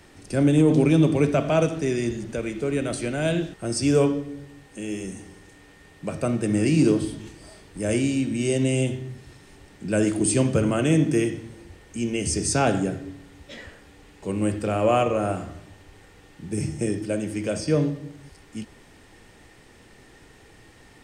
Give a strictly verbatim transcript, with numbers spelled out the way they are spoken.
que han venido ocurriendo por esta parte del territorio nacional han sido eh, bastante medidos, y ahí viene la discusión permanente y necesaria con nuestra barra de planificación.